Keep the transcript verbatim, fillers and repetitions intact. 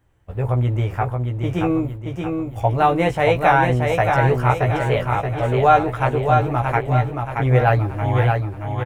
ด้วยความยินดีครับความยินดีจริงจริงของเราเนี่ยใช้การใส่ใจลูกค้าเป็นพิเศษครับเรารู้ว่าลูกค้าทุกคนที่มาพักเนี่ยมีเวลาอยู่มีเวลาอยู่น้อย